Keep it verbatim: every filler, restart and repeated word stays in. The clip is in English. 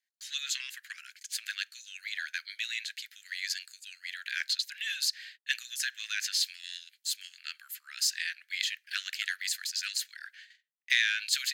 close off a product, something like Google Reader, that millions of people were using Google Reader to access their news, and Google said, well, that's a small, small number for us, and we should allocate our resources elsewhere. And so it's